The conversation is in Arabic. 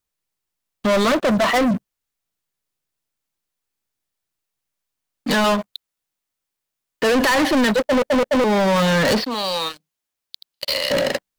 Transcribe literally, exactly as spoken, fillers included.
والله طب ده حلو. اه. طب انت عارف ان بيت اللي كانوا اسمه آه،